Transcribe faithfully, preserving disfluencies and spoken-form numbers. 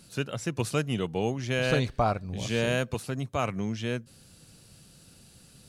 asi poslední dobou, že posledních pár dnů, že asi. posledních pár dnů, že